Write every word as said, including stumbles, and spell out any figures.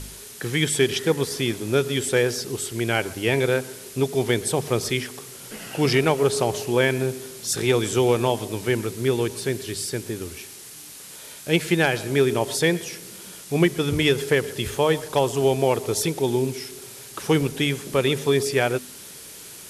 que viu ser estabelecido na Diocese o Seminário de Angra, no Convento de São Francisco, cuja inauguração solene se realizou a nove de novembro de mil oitocentos e sessenta e dois. Em finais de mil e novecentos, uma epidemia de febre tifoide causou a morte a cinco alunos, que foi motivo para influenciar